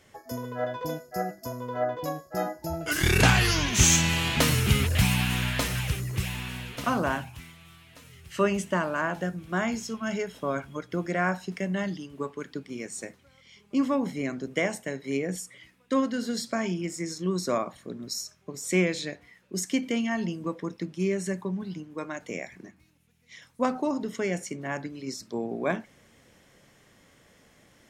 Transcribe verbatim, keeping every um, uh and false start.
Olá! Foi instalada mais uma reforma ortográfica na língua portuguesa, envolvendo desta vez todos os países lusófonos, ou seja, os que têm a língua portuguesa como língua materna. O acordo foi assinado em Lisboa